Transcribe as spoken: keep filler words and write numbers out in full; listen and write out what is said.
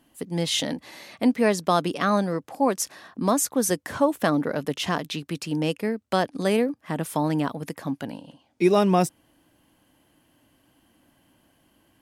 admission. N P R's Bobby Allen reports Musk was a co-founder of the ChatGPT maker, but later had a falling out with the company. Elon Musk